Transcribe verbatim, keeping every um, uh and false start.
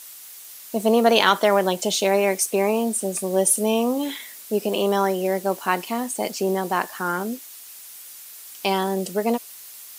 If anybody out there would like to share your experiences listening, you can email a year ago podcast at gmail dot com. And we're going to